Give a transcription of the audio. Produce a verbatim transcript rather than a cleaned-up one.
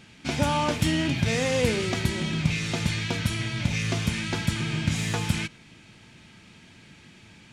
Called in vain.